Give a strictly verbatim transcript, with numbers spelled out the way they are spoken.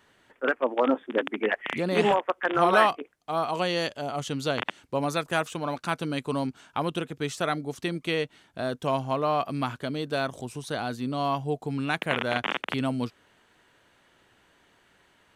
رفع ونصل بگیره. یعنی حالا آقای هاشمزایی با معذرت که حرف شما را قطع میکنم، همونطور که پیشتر هم گفتیم که تا حالا محکمه در خصوص از اینا حکم نکرده که اینا مج...